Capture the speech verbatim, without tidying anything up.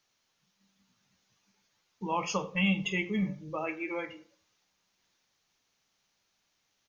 Lots of Men Take Women, Bhagirathi.